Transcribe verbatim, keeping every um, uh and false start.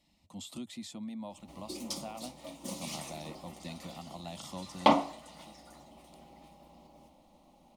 Constructies zo min mogelijk belasting betalen. Je kan daarbij ook denken aan allerlei grote